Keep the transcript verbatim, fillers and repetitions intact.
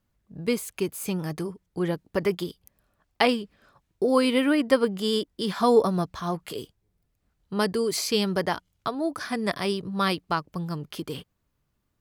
ꯕꯤꯁꯀꯤꯠꯁꯤꯡ ꯑꯗꯨ ꯎꯔꯛꯄꯗꯒꯤ ꯑꯩ ꯑꯣꯏꯔꯔꯣꯏꯗꯕꯒꯤ ꯏꯍꯧ ꯑꯃ ꯐꯥꯎꯈꯤ ꯫ ꯃꯗꯨ ꯁꯦꯝꯕꯗ ꯑꯃꯨꯛ ꯍꯟꯅ ꯑꯩ ꯃꯥꯏ ꯄꯥꯛꯄ ꯉꯝꯈꯤꯗꯦ ꯫